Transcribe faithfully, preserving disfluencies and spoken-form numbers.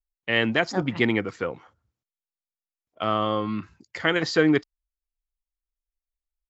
And that's the okay. beginning of the film. Um, kind of setting the